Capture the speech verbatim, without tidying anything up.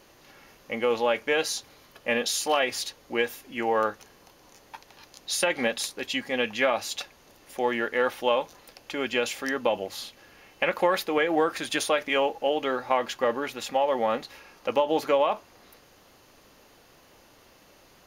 and goes like this, and it's sliced with your segments that you can adjust for your airflow, to adjust for your bubbles. And of course the way it works is just like the older hog scrubbers, the smaller ones. The bubbles go up,